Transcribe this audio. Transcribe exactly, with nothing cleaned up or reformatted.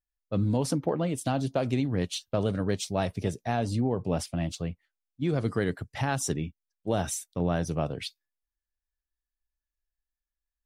But most importantly, it's not just about getting rich, it's about living a rich life, because as you are blessed financially, you have a greater capacity to bless the lives of others.